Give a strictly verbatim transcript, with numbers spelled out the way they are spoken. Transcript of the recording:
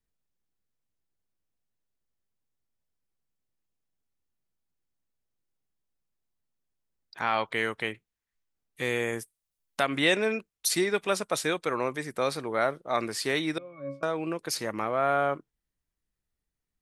Ah, ok, ok. Eh, También en- sí he ido a Plaza Paseo, pero no he visitado ese lugar. A donde sí he ido es a uno que se llamaba